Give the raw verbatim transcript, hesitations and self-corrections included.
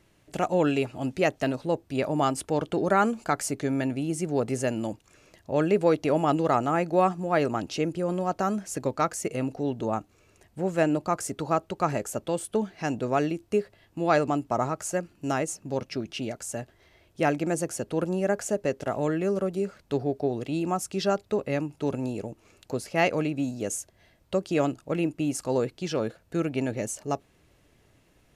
Olli on piettänyt loppie oman sportuuran kaksikymmentäviisivuotisen. Olli voitti oman uran aigua maailman championuatan sekä kaksi M-kuldua. Vuonna kaksituhattakahdeksantoista hän valitti maailman parhaaksi naisbortsuitsijaksi. Jälkimmäiseksi turniiraksi Petra Ollil rodih tuhukul Riimas kisattu M-turniiru, kus hän oli viies. Tokion olympiiskoloih kisoih pyrginyhes lap